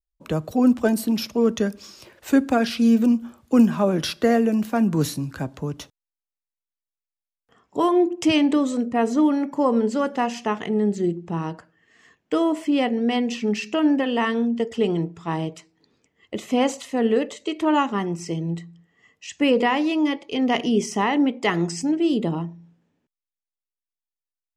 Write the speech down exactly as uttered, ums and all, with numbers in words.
der Kronprinzenstraße, Füpperschiven und Haulstellen von Bussen kaputt. Rund zehntausend Personen kommen Sonntag in den Südpark. Da werden Menschen stundenlang de Klingen breit. Et Fest für Lüt, die tolerant sind. Später ging es in der Ishalle mit Danksen wieder.